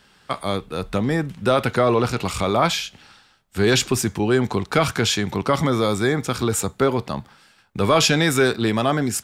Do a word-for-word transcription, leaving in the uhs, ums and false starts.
תמיד דעת הקהל הולכת לחלש, ויש פה סיפורים כל כך קשים, כל כך מזעזעים, צריך לספר אותם. דבר שני זה להימנע ממספר.